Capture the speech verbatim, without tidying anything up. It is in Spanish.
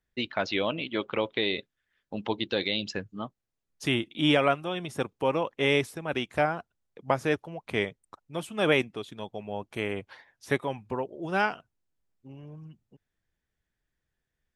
dedicación y yo creo que un poquito de game sense, ¿no? Sí, y hablando de míster Poro, este marica va a ser como que, no es un evento, sino como que se compró una,